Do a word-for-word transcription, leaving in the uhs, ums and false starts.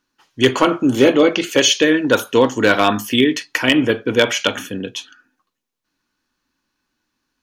Wir konnten sehr deutlich feststellen, dass dort, wo der Rahmen fehlt, kein Wettbewerb stattfindet.